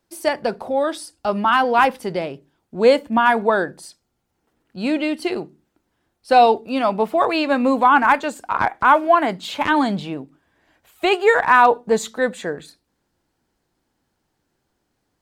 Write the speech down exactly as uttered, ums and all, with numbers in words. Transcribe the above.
set the course of my life today with my words. You do too. So, you know, before we even move on, I just, I, I want to challenge you. Figure out the scriptures.